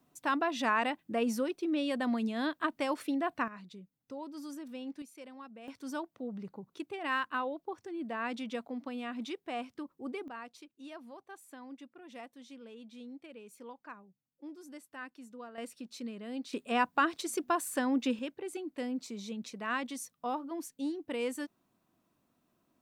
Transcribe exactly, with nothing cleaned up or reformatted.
Tabajara, das oito e meia da manhã até o fim da tarde. Todos os eventos serão abertos ao público, que terá a oportunidade de acompanhar de perto o debate e a votação de projetos de lei de interesse local. Um dos destaques do Alesc itinerante é a participação de representantes de entidades, órgãos e empresas